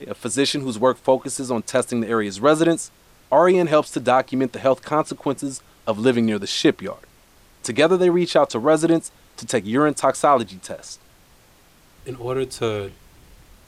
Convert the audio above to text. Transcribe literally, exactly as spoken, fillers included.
A physician whose work focuses on testing the area's residents, Ariane helps to document the health consequences of living near the shipyard. Together they reach out to residents to take urine toxicology tests. In order to